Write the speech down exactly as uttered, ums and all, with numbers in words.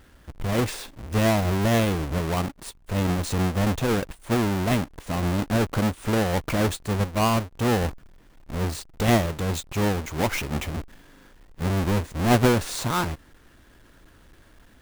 place. There lay the once famous inventor at full length on the oaken floor close to the barred door, as dead as George Washington, and with never a sigh.